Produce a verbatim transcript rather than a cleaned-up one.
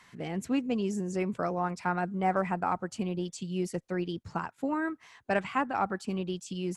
Vince, we've been using Zoom for a long time. I've never had the opportunity to use a three D platform, but I've had the opportunity to use